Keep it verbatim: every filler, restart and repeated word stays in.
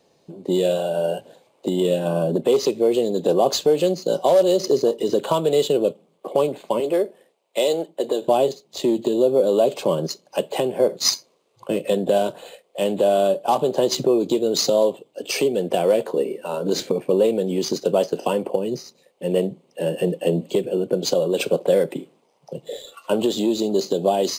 the uh, the uh, the basic version and the deluxe versions. Uh, all it is is a is a combination of a point finder and a device to deliver electrons at ten hertz. Right? And uh, and uh, oftentimes people will give themselves a treatment directly. Uh, this for for laymen use this device to find points and then uh, and and give themselves electrical therapy. Right? I'm just using this device